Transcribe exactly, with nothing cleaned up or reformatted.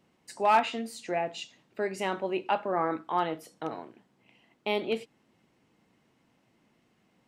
Squash and stretch, for example, the upper arm on its own. And if